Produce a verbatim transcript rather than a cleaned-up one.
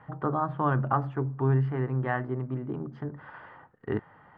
noktadan sonra az çok böyle şeylerin geleceğini bildiğim için